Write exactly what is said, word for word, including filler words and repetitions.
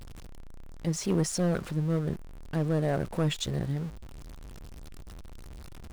As he was silent for the moment, I let out a question at him.